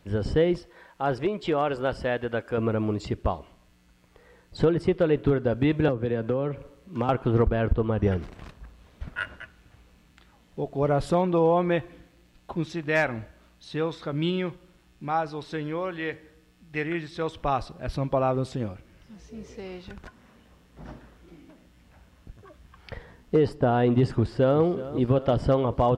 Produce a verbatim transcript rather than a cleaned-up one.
dezesseis, às vinte horas, na sede da Câmara Municipal. Solicito a leitura da Bíblia ao vereador Marcos Roberto Mariano. O coração do homem consideram seus caminhos, mas o Senhor lhe dirige seus passos. Essa é uma palavra do Senhor. Assim seja. Está em discussão e votação a pauta